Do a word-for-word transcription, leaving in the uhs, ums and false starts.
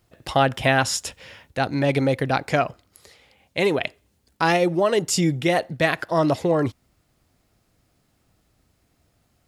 podcast dot mega maker dot co. Anyway, I wanted to get back on the horn